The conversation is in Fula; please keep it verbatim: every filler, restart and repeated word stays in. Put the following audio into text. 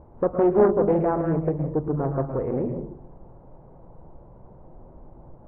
sappo e goto ɓeydama hen kadi tottuma sappo e nayyi